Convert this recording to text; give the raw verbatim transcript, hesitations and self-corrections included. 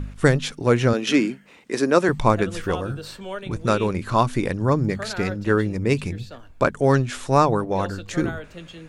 French L'Agence is another potted thriller with not only coffee and rum mixed in during the making, but orange flower water too.